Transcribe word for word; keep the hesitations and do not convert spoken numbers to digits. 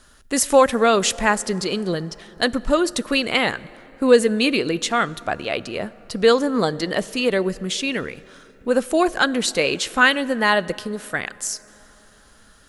This Forteroche passed into England and proposed to Queen Anne, who was immediately charmed by the idea, to build in London a theatre with machinery, with a fourth understage finer than that of the King of France.